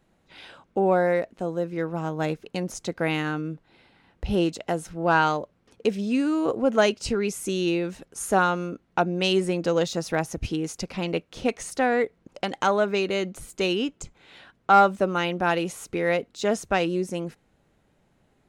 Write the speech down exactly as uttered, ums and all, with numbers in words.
or the Live Your Raw Life Instagram page as well. If you would like to receive some amazing, delicious recipes to kind of kickstart an elevated state of the mind, body, spirit just by using